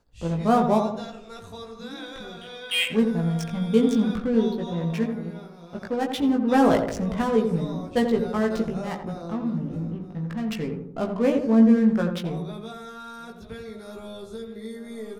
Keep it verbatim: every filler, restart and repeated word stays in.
But above all, with them as convincing proofs of their journey, a collection of relics and talismans such as are to be met with only in Eastern country, of great wonder and virtue.